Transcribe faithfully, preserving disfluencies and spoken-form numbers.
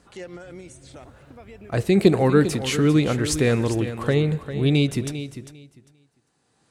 I think in order to truly understand Little Ukraine, we need to